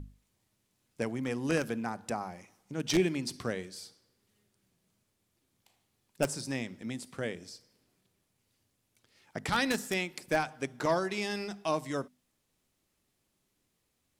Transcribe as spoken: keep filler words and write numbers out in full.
that we may live and not die. You know, Judah means praise. That's his name. It means praise. I kind of think that the guardian of your